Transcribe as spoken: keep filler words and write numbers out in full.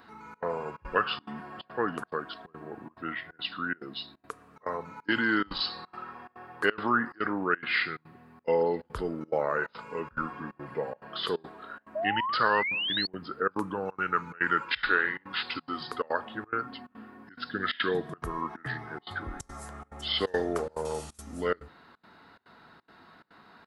Um, actually, it's probably good if I explain what revision history is. Um, it is every iteration of the life of your Google Doc. So anytime anyone's ever gone in and made a change to this document, it's going to show up in the revision history. So um, let